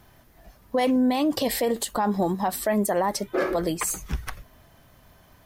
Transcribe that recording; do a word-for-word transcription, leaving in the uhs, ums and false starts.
When Menke failed to come home, her friends alerted the police.